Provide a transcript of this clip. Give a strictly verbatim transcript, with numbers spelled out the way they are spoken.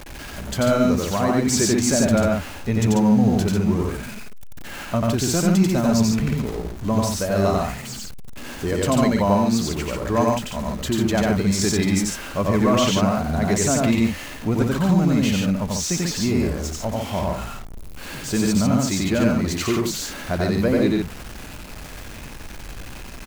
turned the thriving city centre into a molten ruin. Up to seventy thousand people lost their lives. The atomic bombs which were dropped on the two Japanese cities of Hiroshima and Nagasaki were the culmination of six years of horror. Since Nazi Germany's troops had invaded